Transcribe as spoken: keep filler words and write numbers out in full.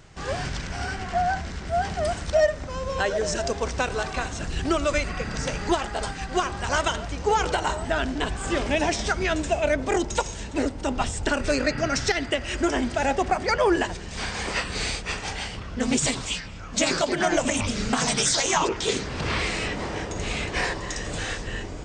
Hai osato portarla a casa? Non lo vedi che cos'è? Guardala, guardala, avanti, guardala! Dannazione, lasciami andare, brutto, brutto bastardo irriconoscente! Non hai imparato proprio nulla! Non mi senti? Jacob, non lo vedi il male dei suoi occhi?